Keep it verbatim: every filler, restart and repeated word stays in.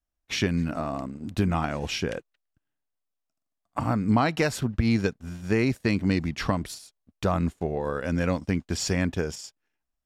um, denial shit. Um, my guess would be that they think maybe Trump's done for, and they don't think DeSantis